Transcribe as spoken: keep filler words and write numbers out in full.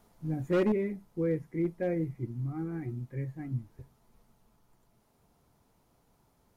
La serie fue escrita y filmada en tres años.